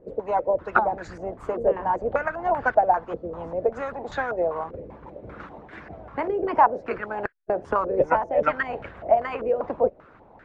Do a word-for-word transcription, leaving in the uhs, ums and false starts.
διακόπτω και κάνω συζήτηση έτσι εξετάσει. Το έλεγα, δεν έχω καταλάβει τι έχει γίνει. Δεν ξέρω το επεισόδιο εγώ. Δεν έγινε κάποιο συγκεκριμένο επεισόδιο. Εσάς έχει ένα, ένα ιδιότυπο